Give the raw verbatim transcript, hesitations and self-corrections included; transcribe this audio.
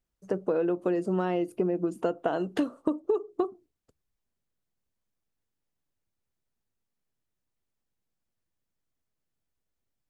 este pueblo, por eso, mae, es que me gusta tanto.